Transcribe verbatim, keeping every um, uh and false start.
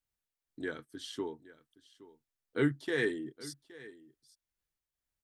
Yeah, for sure. Yeah, for sure. Okay. Okay.